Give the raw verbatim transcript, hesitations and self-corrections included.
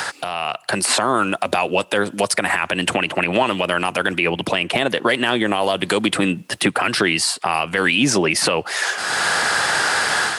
uh, concern about what they're what's going to happen in twenty twenty-one and whether or not they're going to be able to play in Canada. Right now, you're not allowed to go between the two countries uh, very easily. So